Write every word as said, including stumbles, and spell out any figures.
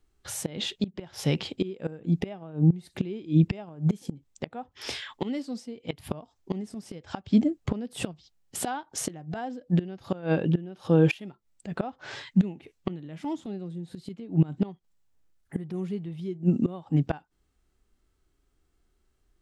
sèche, hyper sec et euh, hyper euh, musclé et hyper euh, dessiné, d'accord ? On est censé être fort, on est censé être rapide pour notre survie. Ça, c'est la base de notre, euh, de notre euh, schéma, d'accord ? Donc, on a de la chance, on est dans une société où maintenant, le danger de vie et de mort n'est pas